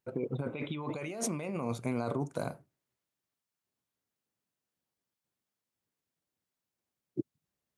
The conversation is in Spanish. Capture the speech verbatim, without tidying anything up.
O sea, te equivocarías menos en la ruta.